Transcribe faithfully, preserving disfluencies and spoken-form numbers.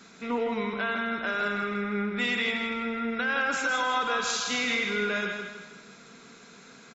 منهم أن أنذر الناس وبشر الذين